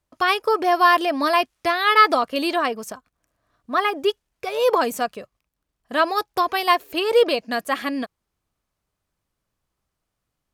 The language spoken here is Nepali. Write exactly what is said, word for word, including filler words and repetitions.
तपाईँको व्यवहारले मलाई टाढा धकेलिरहेको छ। मलाई दिक्कै भइसक्यो र म तपाईँलाई फेरि भेट्न चाहन्नँ।